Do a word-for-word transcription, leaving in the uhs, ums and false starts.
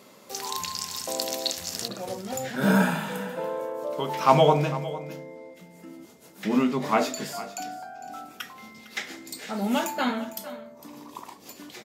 다 먹었네. 다 먹었네. 오늘도 과식했어. 아 너무 맛있다.